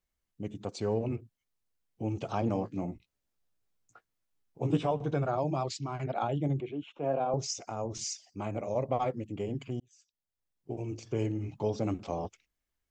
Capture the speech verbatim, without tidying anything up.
Meditation und Einordnung. Und ich halte den Raum aus meiner eigenen Geschichte heraus, aus meiner Arbeit mit den Game Keys und dem Goldenen Pfad.